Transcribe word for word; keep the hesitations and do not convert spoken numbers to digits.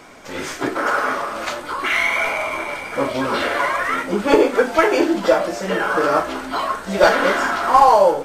It's funny you drop this in it. You got this. Oh!